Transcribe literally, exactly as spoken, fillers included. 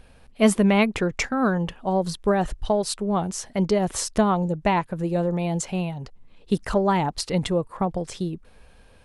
As the magter turned, Ulf's breath pulsed once, and death stung the back of the other man's hand. He collapsed into a crumpled heap.